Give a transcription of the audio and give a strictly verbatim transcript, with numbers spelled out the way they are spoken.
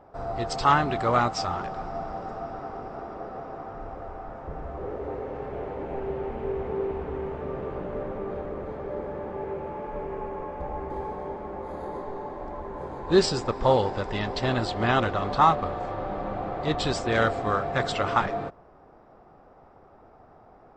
It's time to go outside. This is the pole that the antenna is mounted on top of. It's just there for extra height.